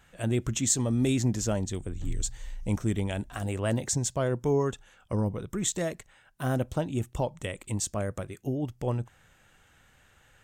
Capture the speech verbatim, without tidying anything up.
And they produced some amazing designs over the years, including an Annie Lennox-inspired board, a Robert the Bruce deck, and a Plenty of Pop deck inspired by the old Bon...